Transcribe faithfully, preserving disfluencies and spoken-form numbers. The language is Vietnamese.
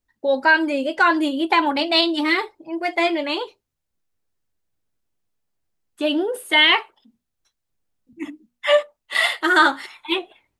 Của con gì, cái con gì cái tay màu đen đen vậy hả? Em quên tên rồi nè. Chính xác. Ờ, ê,